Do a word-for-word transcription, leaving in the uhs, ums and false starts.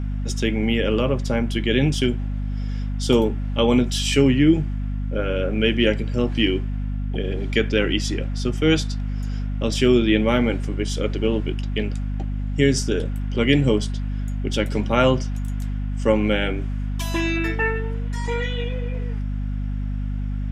has taken me a lot of time to get into. So I wanted to show you, uh, maybe I can help you uh, get there easier. So first I'll show you the environment for which I develop it in. Here's the plugin host, which I compiled from um,